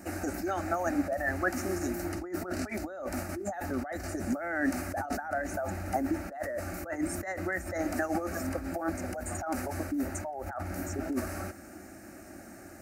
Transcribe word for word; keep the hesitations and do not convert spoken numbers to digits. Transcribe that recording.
because we don't know any better, and we're choosing. We, with free will, we have the right to learn about ourselves and be better. But instead, we're saying, no, we'll just conform to what's telling what we're being told how we should be.